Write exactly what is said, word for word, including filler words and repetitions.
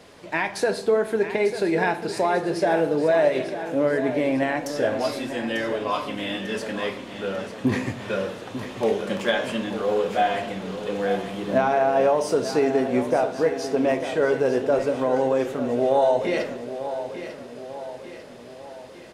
access door for the cage, so you have to slide this out of the way in order to gain access. Once he's in there, we lock him in, disconnect the, the whole contraption and roll it back, and then we're able to get in. I, I also see that you've got bricks to make sure that it doesn't roll away from the wall. Yeah.